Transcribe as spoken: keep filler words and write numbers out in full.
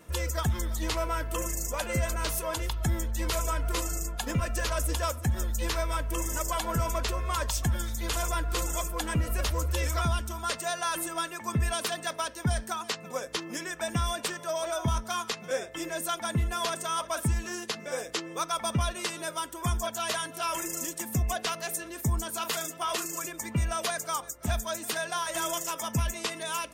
Tika iwe mantu, wale yana soni iwe mantu. Ni majelasi jab iwe mantu, na pamulomo too much iwe mantu. Wafuna nizifutika watu majelasi wanikumbira senja bativeka. Mwe nilibe nao nchito olo waka. Mbe inesanga ninawasha hapa sili. Mbe waka babali ine vantu wangota yantawi. Nijifupa take sinifuna safe mpawi. Kulimpikila wake up, tefo iselaya waka babali ine hati.